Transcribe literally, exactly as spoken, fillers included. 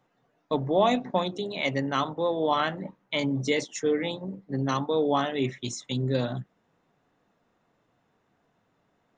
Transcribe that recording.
A boy pointing at the number one and gesturing the number one with his finger.